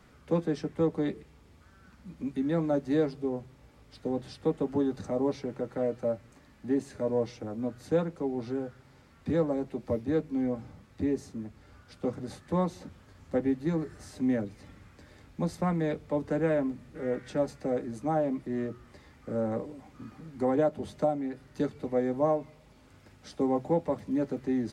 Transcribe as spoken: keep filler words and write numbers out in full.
Кто-то еще только имел надежду, что вот что-то будет хорошее, какая-то весть хорошая. Но церковь уже пела эту победную песню, что Христос победил смерть. Мы с вами повторяем часто и знаем, и э, говорят устами тех, кто воевал, что в окопах нет атеистов.